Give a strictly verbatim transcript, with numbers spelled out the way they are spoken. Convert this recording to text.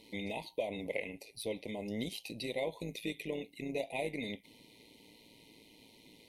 im Nachbarn brennt, sollte man nicht die Rauchentwicklung in der eigenen